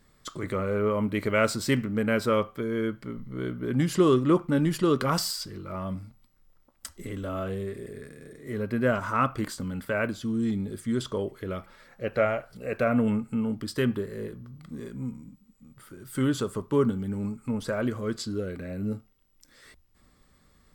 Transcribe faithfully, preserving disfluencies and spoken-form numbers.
sgu ikke, om det kan være så simpelt, men altså øh, øh, nyslået, lugten af nyslået græs, eller, eller, øh, eller det der harpiks, når man færdes ude i en fyrskov, eller at der, at der er nogle, nogle bestemte øh, øh, følelser forbundet med nogle, nogle særlige højtider eller andet.